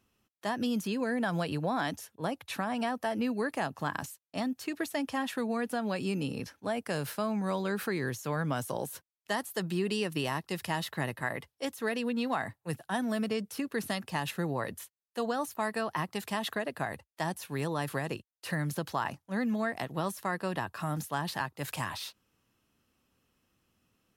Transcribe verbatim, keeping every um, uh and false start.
That means you earn on what you want, like trying out that new workout class, and two percent cash rewards on what you need, like a foam roller for your sore muscles. That's the beauty of the Active Cash credit card. It's ready when you are, with unlimited two percent cash rewards. The Wells Fargo Active Cash credit card. That's real life ready. Terms apply. Learn more at wellsfargo.com slash activecash.